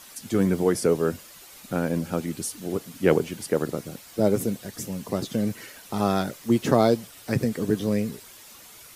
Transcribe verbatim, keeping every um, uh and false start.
doing the voiceover, uh, and how do you just, what, yeah, what did you discover about that? That is an excellent question. Uh, we tried, I think, originally